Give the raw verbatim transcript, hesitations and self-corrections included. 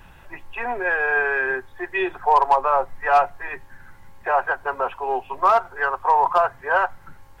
Kim e, sivil formada siyasi siyasetle meşgul olsunlar, yani provokasiya